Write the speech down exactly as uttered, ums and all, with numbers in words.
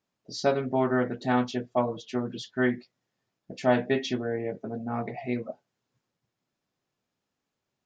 The southern border of the township follows Georges Creek, a tributary of the Monongahela.